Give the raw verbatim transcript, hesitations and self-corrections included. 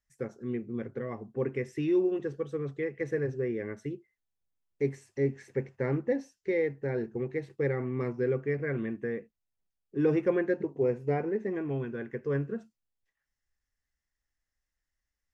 estás en mi primer trabajo, porque sí hubo muchas personas que, que se les veían así, ex, expectantes, que tal, como que esperan más de lo que realmente, lógicamente tú puedes darles en el momento en el que tú entras.